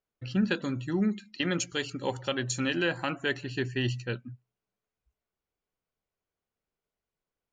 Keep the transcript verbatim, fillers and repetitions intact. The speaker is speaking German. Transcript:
Kindheit und Jugend dementsprechend auch traditionelle handwerkliche Fähigkeiten.